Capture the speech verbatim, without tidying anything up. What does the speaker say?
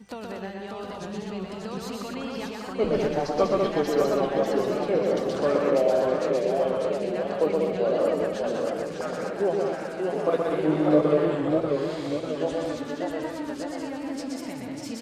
del año dos mil veintidós y con ella